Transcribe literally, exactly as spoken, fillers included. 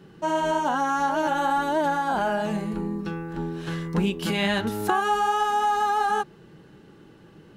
We can't fight.